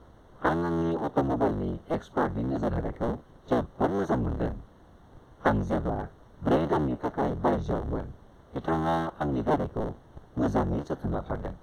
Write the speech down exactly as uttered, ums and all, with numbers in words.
Hangangi automobile expert ni nozar hoनायखौ जोबोद मोजां मोनदों। आं जेब्ला ब्रै दाननि थाखाय बायजोआवमोन, बिथाङा आंनि गारिखौ मोजाङै जोथोन लाफादों।